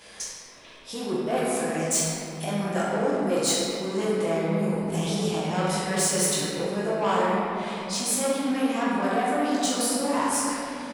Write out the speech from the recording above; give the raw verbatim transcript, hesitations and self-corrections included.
He would beg for it, and when the old witch who lived there knew that he had helped her sister over the water, she said he might have whatever he chose to ask.